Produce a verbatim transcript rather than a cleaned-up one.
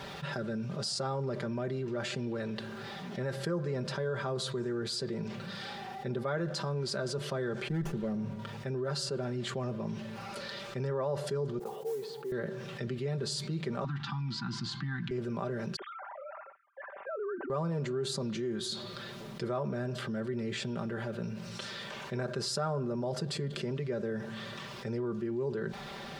heaven a sound like a mighty rushing wind, and it filled the entire house where they were sitting. And divided tongues as of fire appeared to them and rested on each one of them. And they were all filled with the Holy Spirit and began to speak in other tongues as the Spirit gave them utterance. Dwelling in Jerusalem Jews, devout men from every nation under heaven. And at this sound the multitude came together, and they were bewildered,